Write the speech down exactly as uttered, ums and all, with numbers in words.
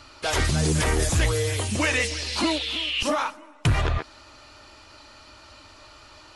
Sick with it, group drop.